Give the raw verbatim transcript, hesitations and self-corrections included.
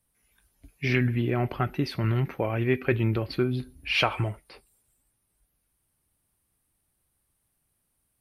Je lui ai emprunté son nom pour arriver près d'une danseuse charmante.